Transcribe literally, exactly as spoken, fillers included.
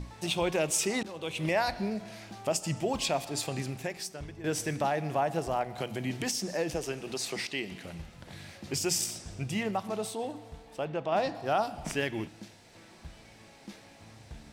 was ich heute erzähle und euch merken, was die Botschaft ist von diesem Text, damit ihr das den beiden weitersagen könnt, wenn die ein bisschen älter sind und das verstehen können. Ist das ein Deal? Machen wir das so? Seid ihr dabei? Ja? Sehr gut.